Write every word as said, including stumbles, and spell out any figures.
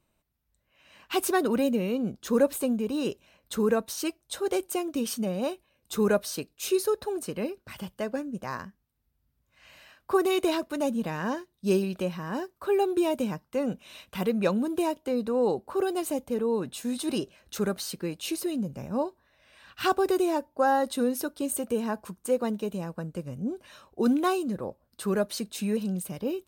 하지만 올해는 졸업생들이 졸업식 초대장 대신에 졸업식 취소 통지를 받았다고 합니다. 코넬 대학뿐 아니라 예일대학, 콜롬비아 대학 등 다른 명문대학들도 코로나 사태로 줄줄이 졸업식을 취소했는데요. 하버드 대학과 존스 홉킨스 대학 국제관계대학원 등은 온라인으로 졸업식 주요 행사를